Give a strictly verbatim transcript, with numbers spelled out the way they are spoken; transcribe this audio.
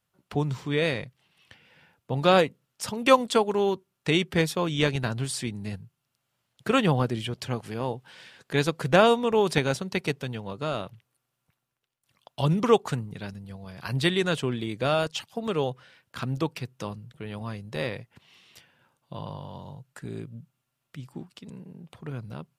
본 후에 뭔가 성경적으로 대입해서 이야기 나눌 수 있는 그런 영화들이 좋더라고요. 그래서 그 다음으로 제가 선택했던 영화가 언브로큰이라는 영화예요. 안젤리나 졸리가 처음으로 감독했던 그런 영화인데 어, 그 미국인 포로였나?